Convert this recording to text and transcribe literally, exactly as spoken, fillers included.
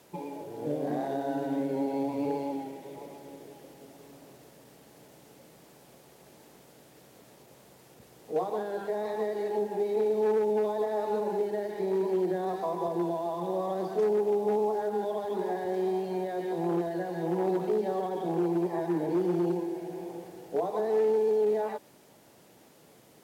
وما كان لمؤمن ولا مؤمنة إذا قضى الله ورسوله أمرا أن يكون لهم الخيرة من أمره ومن